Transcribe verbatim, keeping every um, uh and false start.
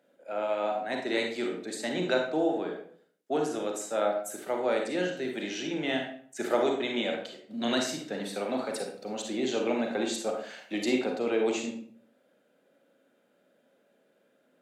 э, на это реагируют. То есть они готовы пользоваться цифровой одеждой в режиме цифровой примерки. Но носить-то они все равно хотят, потому что есть же огромное количество людей, которые очень